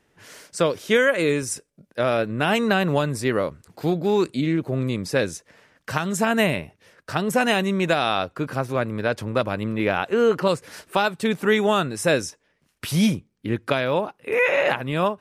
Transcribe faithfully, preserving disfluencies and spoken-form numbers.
So here is uh, nine nine one zero 구구일공님 says 강산에 강산에 아닙니다. 그 가수가 아닙니다. 정답 아닙니다. 으, close. five two three one says B일까요? 예, 아니요.